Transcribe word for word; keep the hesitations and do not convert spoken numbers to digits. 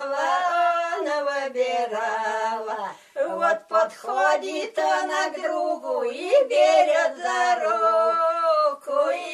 Она выбирала. Вот подходит она к другу и берет за руку.